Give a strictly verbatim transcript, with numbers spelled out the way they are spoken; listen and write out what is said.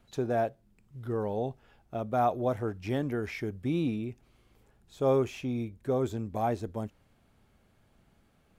to that girl about what her gender should be. So she goes and buys a bunch